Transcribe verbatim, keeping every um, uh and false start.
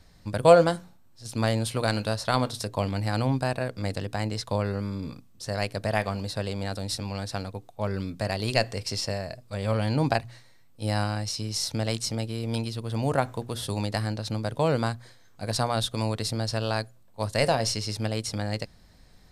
number kolme, sest ma olin just lugenud ühest raamatust, et kolm on hea number, meid oli bändis kolm, see väike perekond, mis oli, mina tunnistasin, mul on seal nagu kolm pereliiget, ehk siis see oli oluline number, ja siis me leidsimegi mingisuguse murraku, kus suumi tähendas number kolme, aga samas, kui me uurisime selle kohta edasi, siis me leidsime näiteks